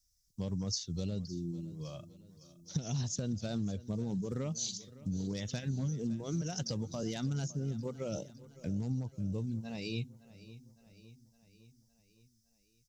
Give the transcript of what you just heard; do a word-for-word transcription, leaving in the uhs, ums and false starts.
مرمط في بلد واحسن فاهم ما يتمرمط بره. وفعلا المهم المهم لا طب يا عم انا اسافر بره، المهم اكون ضامن ان انا ايه